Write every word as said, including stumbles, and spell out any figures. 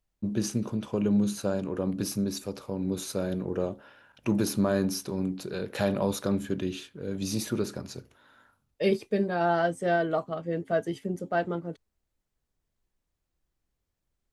ein bisschen Kontrolle muss sein oder ein bisschen Missvertrauen muss sein oder du bist meinst und äh, kein Ausgang für dich. Äh, wie siehst du das Ganze? Ich bin da sehr locker auf jeden Fall. Also ich finde, sobald man Kontakt